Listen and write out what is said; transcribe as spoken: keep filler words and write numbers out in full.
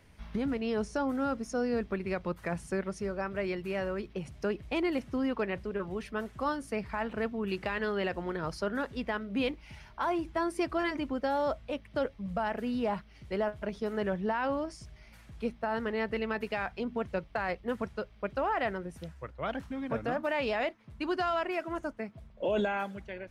Bienvenidos a un nuevo episodio del Política Podcast. Soy Rocío Gambra y el día de hoy estoy en el estudio con Arturo Bushman, concejal republicano de la comuna de Osorno, y también a distancia con el diputado Héctor Barría de la región de los Lagos, que está de manera telemática en Puerto Octavio, no, Puerto, Puerto Vara nos decía. Puerto Vara creo que era, Puerto Vara, ¿no? Por ahí. A ver, diputado Barría, ¿cómo está usted? Hola, muchas gracias